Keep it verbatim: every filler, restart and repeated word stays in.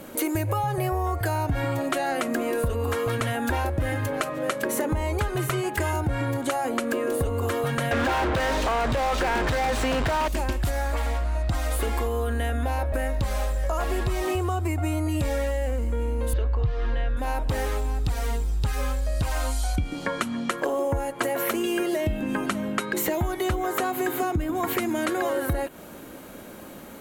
Timmy Bonnie will come join me, and Mbappe. Some men you see come join me, and Mbappe. Oh, dog, I crazy, kaka. Soko and Mbappe. Oh, bibini, mo bibini, Soko and Mbappe. Oh, what a feeling. So what they was having for me, what for my nose.